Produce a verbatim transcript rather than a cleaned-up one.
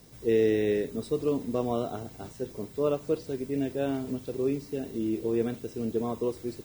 Eh, nosotros vamos a, a hacer con toda la fuerza que tiene acá nuestra provincia y obviamente hacer un llamado a todos los servicios